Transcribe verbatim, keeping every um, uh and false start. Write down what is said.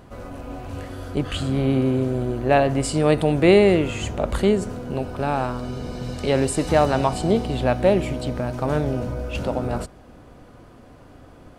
Et puis là, la décision est tombée, je ne suis pas prise. Donc là, il y a le C T R de la Martinique et je l'appelle, je lui dis bah, quand même, je te remercie.